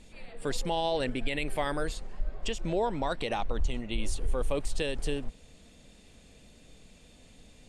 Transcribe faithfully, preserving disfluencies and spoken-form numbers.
For small and beginning farmers, just more market opportunities for folks to, to